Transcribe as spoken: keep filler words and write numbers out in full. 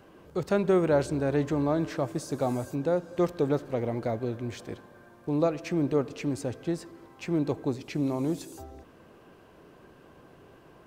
Ötən dövr ərzində regionların inkişafı istiqamətində dörd dövlət proqramı qəbul edilmişdir. Bunlar iki min dörd iki min səkkiz, iki min doqquz iki min on üç,